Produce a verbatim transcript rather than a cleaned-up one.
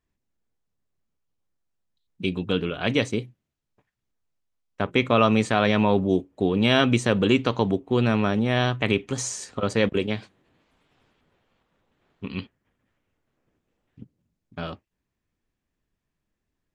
Di Google dulu aja sih. Tapi kalau misalnya mau bukunya bisa beli toko buku namanya Periplus kalau saya belinya. Mm-mm. Oh.